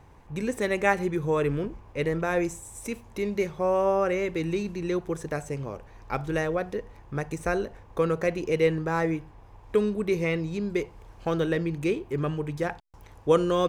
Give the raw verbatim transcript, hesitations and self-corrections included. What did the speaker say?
gilla Sénégal heɓi hoore mum eɗen mbawi siftinde hooreɓe leydi Léopold Sédar Senghor Abdoulaye Wade Macky Sall kono kadi eɗen mbawi tongude hen yimɓe hono Lamine Gueye e Mamadou Dia wonno